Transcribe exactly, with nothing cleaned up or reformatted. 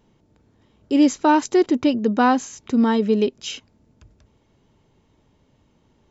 it is faster to take the bus to myVillage